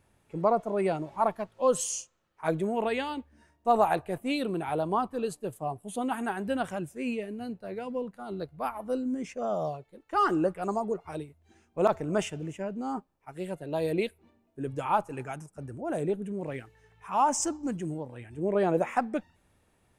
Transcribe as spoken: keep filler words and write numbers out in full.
مباراة الريان وحركة أس حق جمهور الريان تضع الكثير من علامات الاستفهام، خصوصا احنا عندنا خلفية ان انت قبل كان لك بعض المشاكل، كان لك انا ما اقول حاليا، ولكن المشهد اللي شاهدناه حقيقة لا يليق بالابداعات اللي قاعد تقدمها ولا يليق بجمهور الريان. حاسب من جمهور الريان، جمهور الريان اذا حبك